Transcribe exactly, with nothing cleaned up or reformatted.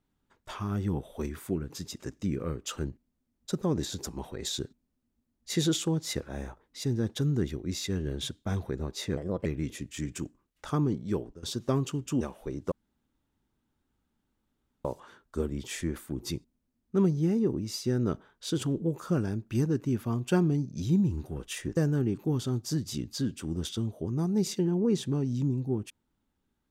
他又恢复了自己的第二春，这到底是怎么回事？其实说起来啊，现在真的有一些人是搬回到切尔诺贝利去居住，他们有的是当初住要回到隔离区附近，那么也有一些呢是从乌克兰别的地方专门移民过去，在那里过上自给自足的生活。那那些人为什么要移民过去？